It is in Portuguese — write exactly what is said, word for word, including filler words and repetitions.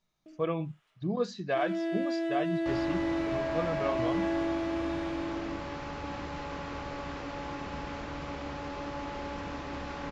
foram duas cidades, uma cidade específica, não vou lembrar o nome.